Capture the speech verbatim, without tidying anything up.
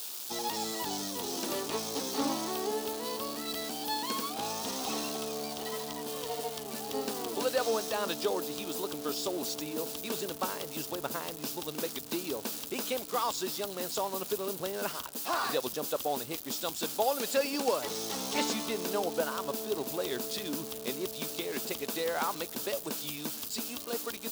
Well, the devil went down to Georgia. He was looking for soul steel. He was in a bind. He was way behind. He was willing to make a deal. He came across this young man sawing on a fiddle and playing it hot. hot. The devil jumped up on the hickory stump, said, boy, let me tell you what. Guess you didn't know, but I'm a fiddle player too. And if you care to take a dare, I'll make a bet with you. See, you play pretty good